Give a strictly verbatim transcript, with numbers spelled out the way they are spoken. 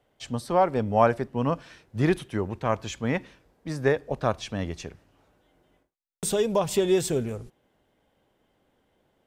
tartışması var ve muhalefet bunu diri tutuyor, bu tartışmayı. Biz de o tartışmaya geçelim. Sayın Bahçeli'ye söylüyorum.